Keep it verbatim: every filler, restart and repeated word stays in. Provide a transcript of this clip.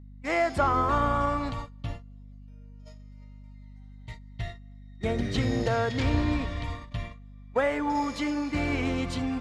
乐章。年轻的你，挥舞尽地。